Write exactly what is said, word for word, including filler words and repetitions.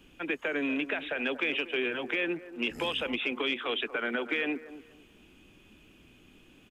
De estar en mi casa en Neuquén, yo estoy de Neuquén, mi esposa, mis cinco hijos están en Neuquén.